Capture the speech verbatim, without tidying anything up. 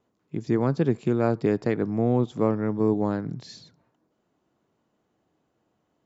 if they wanted to kill us they attack the most vulnerable ones